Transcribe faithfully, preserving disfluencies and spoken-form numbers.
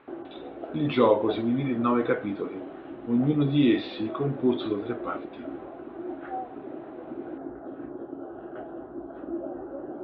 Il gioco si divide in nove capitoli, ognuno di essi composto da tre parti.